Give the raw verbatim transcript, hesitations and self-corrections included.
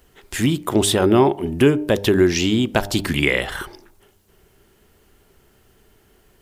puis concernant deux pathologies particulières.